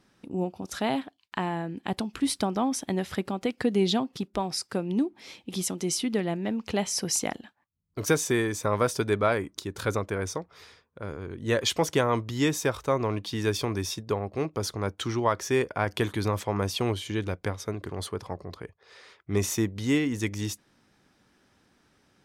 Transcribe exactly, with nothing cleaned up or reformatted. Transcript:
Ou au contraire, a, a-t-on plus tendance à ne fréquenter que des gens qui pensent comme nous et qui sont issus de la même classe sociale? Donc ça, c'est, c'est un vaste débat et qui est très intéressant. Euh, y a, je pense qu'il y a un biais certain dans l'utilisation des sites de rencontres parce qu'on a toujours accès à quelques informations au sujet de la personne que l'on souhaite rencontrer. Mais ces biais, ils existent